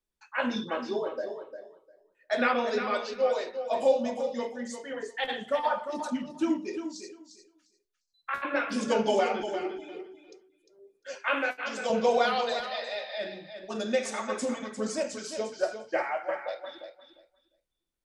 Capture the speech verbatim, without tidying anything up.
I need my joy back. And not only my joy, uphold me with your free spirit. And God, if you do this, I'm not just going to go out and go out. I'm not just going to go out and, and, and when the next opportunity presents itself, die right back.